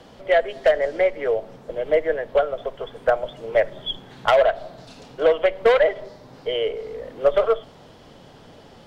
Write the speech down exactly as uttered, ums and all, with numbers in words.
Que habita en el medio, en el medio en el cual nosotros estamos inmersos. Ahora, los vectores, eh, nosotros